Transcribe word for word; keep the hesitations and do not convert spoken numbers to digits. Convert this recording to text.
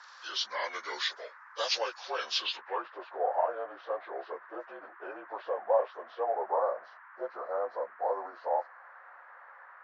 is non-negotiable. That's why Quince is the place to score high-end essentials at fifty to eighty percent less than similar brands. Get your hands on buttery soft